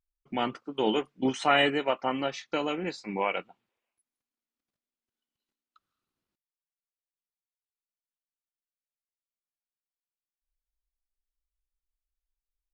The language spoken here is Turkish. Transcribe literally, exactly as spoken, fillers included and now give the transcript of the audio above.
mantıklı da olur. Bu sayede vatandaşlık da alabilirsin bu arada.